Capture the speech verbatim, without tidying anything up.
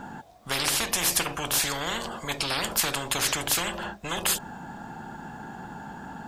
Welche Distribution mit Langzeitunterstützung nutzt